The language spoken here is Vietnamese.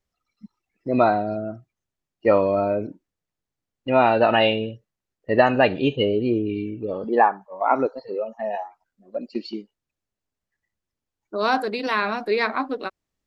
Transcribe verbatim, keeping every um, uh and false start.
Nhưng mà kiểu ờ, nhưng mà dạo này thời gian rảnh ít thế thì kiểu đi làm có áp lực các thứ không hay là nó vẫn chill chill? Đó, tớ đi làm á, tớ đi làm áp lực lắm.